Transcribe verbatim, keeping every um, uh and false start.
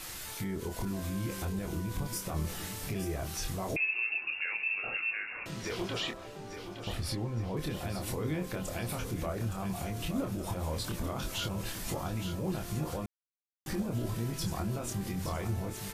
für Ökologie an der Uni Potsdam gelehrt. Warum? Der Unterschied der Professionen heute in einer Folge, ganz einfach, die beiden haben ein Kinderbuch herausgebracht, schon vor einigen Monaten. Und das Kinderbuch nehme ich zum Anlass, mit den beiden heute